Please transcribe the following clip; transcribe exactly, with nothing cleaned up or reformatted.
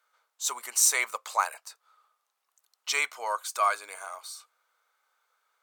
so we can save the planet. Jay Porks dies in your house.